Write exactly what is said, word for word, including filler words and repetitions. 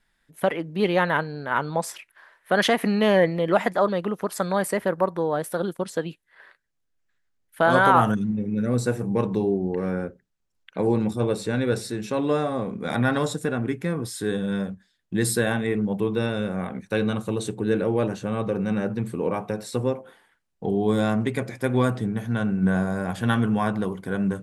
فرق كبير يعني عن عن مصر. فانا شايف ان ان الواحد اول ما يجيله فرصه ان هو يسافر برضه هيستغل الفرصه دي. اه طبعا، فانا ان إن انا اسافر برضه آه، اول ما اخلص يعني. بس ان شاء الله انا انا اسافر امريكا، بس آه، لسه يعني الموضوع ده محتاج ان انا اخلص الكليه الاول عشان اقدر ان انا اقدم في القرعه بتاعه السفر. وامريكا بتحتاج وقت ان احنا ن- عشان اعمل معادله والكلام ده.